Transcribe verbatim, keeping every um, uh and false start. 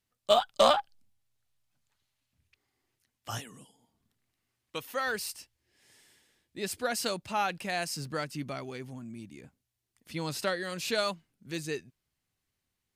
Uh, uh. Viral. But first, the Espresso Podcast is brought to you by Wave One Media. If you want to start your own show, visit